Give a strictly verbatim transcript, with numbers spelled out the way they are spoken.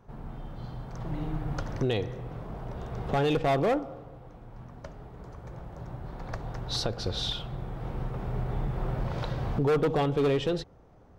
name. Finally forward success. Go to configurations.